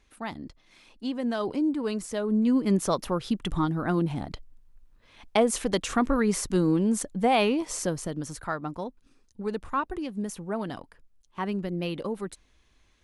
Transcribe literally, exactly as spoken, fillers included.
friend, even though in doing so new insults were heaped upon her own head. As for the trumpery spoons, they, so said Missus Carbuncle, were the property of Miss Roanoke, having been made over to